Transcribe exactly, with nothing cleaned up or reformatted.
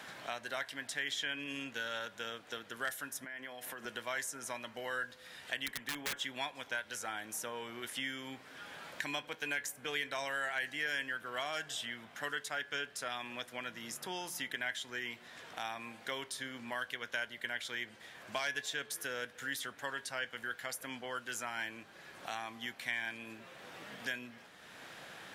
Uh, the documentation, the, the, the, the reference manual for the devices on the board, and you can do what you want with that design. So if you come up with the next billion dollar idea in your garage, you prototype it um, with one of these tools, you can actually um, go to market with that. You can actually buy the chips to produce your prototype of your custom board design. Um, you can then